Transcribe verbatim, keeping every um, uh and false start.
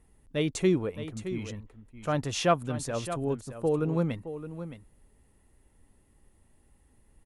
They too were in confusion, trying to shove themselves towards the fallen women.